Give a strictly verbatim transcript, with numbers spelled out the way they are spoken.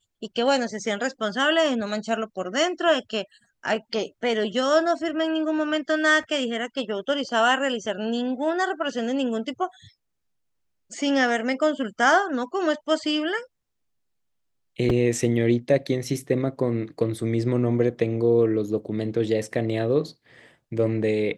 y que bueno, se sean responsables de no mancharlo por dentro, de que hay que, pero yo no firmé en ningún momento nada que dijera que yo autorizaba a realizar ninguna reparación de ningún tipo sin haberme consultado, ¿no? ¿Cómo es posible? Eh, señorita, aquí en sistema con, con su mismo nombre tengo los documentos ya escaneados, donde